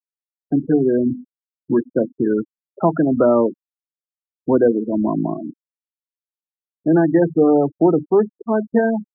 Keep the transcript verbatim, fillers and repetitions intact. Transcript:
Until then, we're stuck here talking about whatever's on my mind. And I guess uh, for the first podcast,